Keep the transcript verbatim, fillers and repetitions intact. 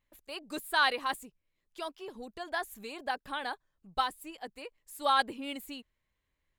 ਤੇ ਗੁੱਸਾ ਆ ਰਿਹਾ ਸੀ ਕਿਉਂਕਿ ਹੋਟਲ ਦਾ ਸਵੇਰ ਦਾ ਖਾਣਾ ਬਾਸੀ ਅਤੇ ਸੁਆਦਹੀਣ ਸੀ।